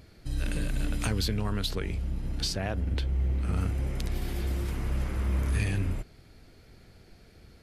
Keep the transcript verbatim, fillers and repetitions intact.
Uh, I was enormously saddened. Uh, and